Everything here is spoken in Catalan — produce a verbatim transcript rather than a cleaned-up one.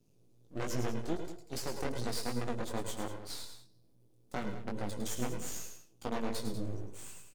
La joventut és el temps de sembra dels nous hàbits, tant en les nacions com en els individus.